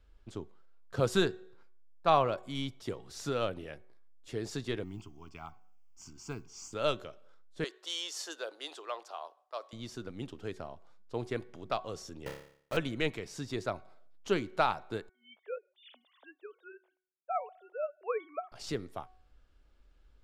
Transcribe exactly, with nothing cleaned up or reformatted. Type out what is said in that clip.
主。可是到了一九四二年，全世界的民主国家只剩十二个，所以第一次的民主浪潮到第一次的民主退潮中间不到二十年，而里面给世界上最大的一个启示就是道德的未满宪法。